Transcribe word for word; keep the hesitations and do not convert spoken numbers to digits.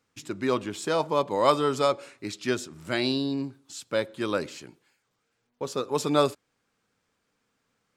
to build yourself up or others up. It's just vain speculation. What's, a, what's another